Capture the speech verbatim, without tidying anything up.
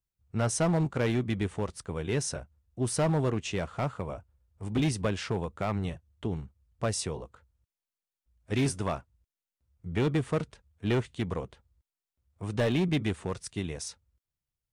На самом краю Бибифордского леса, у самого ручья Хахова, вблизь Большого камня, Тун, поселок. Рис два. Бибифорд, легкий брод. Вдали Бибифордский лес.